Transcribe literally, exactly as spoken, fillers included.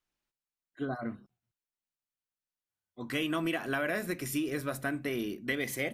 Claro. Ok, no, mira, la verdad es de que sí, es bastante, debe ser.